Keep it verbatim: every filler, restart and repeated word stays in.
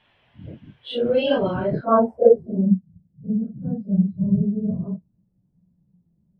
To realize one's destiny in the present when we are